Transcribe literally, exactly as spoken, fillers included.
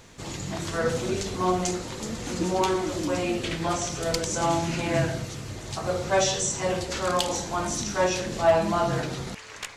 And for a brief moment, we mourned the weight and luster of his own hair, of a precious head of curls once treasured by a mother.